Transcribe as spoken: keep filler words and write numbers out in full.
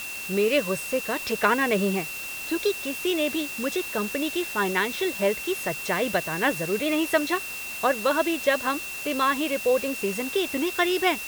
मेरे गुस्से का ठिकाना नहीं है क्योंकि किसी ने भी मुझे कंपनी की फाइनेंशियल हेल्थ की सच्चाई बताना जरूरी नहीं समझा, और वह भी जब हम तिमाही रिपोर्टिंग सीजन के इतने करीब हैं।